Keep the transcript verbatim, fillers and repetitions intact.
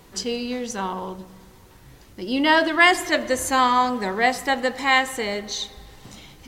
two years old. But you know the rest of the song, the rest of the passage.